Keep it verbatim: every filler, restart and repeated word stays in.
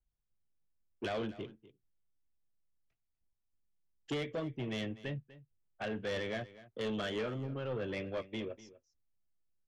La última. ¿Qué continente alberga el mayor número de lenguas vivas?